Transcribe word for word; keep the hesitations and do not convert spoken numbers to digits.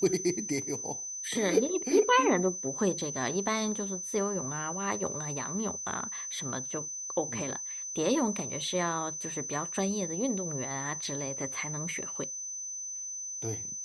会点哦。是，一一般人都不会这个，一般就是自由泳啊、蛙泳啊、仰泳啊什么就 OK 嗯，了。蝶泳感觉是要就是比较专业的运动员啊之类的才能学会。对。